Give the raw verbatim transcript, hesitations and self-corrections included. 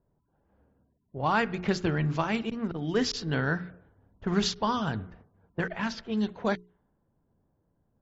Why? Because they're inviting the listener to respond. They're asking a question.